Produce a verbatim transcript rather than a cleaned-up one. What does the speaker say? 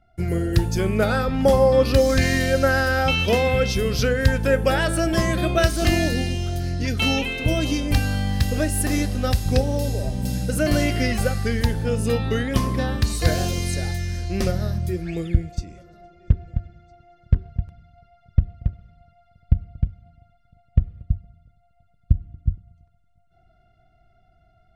Мить не можу і не хочу жити без них, без рук і губ твоїх. Весь світ навколо зник і затих, зупинка серця на півмиті.